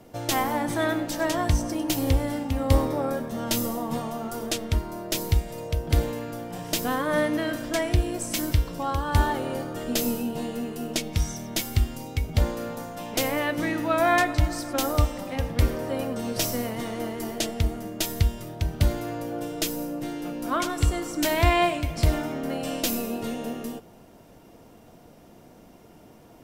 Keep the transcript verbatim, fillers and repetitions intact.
As I'm trusting in your word, my Lord, I find a place of quiet peace. Every word you spoke, everything you said, promises made to me.